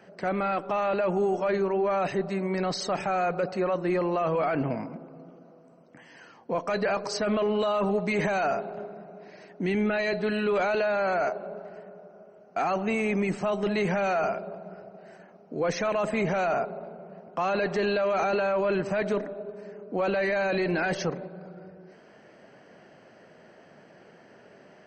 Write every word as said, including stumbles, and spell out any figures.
كما قاله غير واحد من الصحابة رضي الله عنهم. وقد أقسم الله بها مما يدل على عظيم فضلها وشرفها. قال جل وعلا: والفجر وليال عشر.